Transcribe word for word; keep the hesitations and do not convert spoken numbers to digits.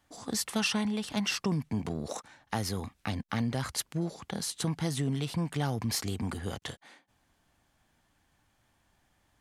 Buch ist wahrscheinlich ein Stundenbuch, also ein Andachtsbuch, das zum persönlichen Glaubensleben gehörte.